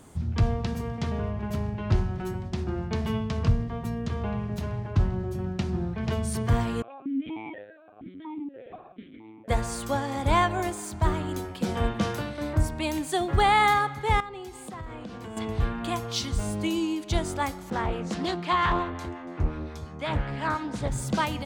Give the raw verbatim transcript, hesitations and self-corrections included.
That's whatever a spider can. Spins a web any size, catches thief just like flies. Look out, there comes a spider.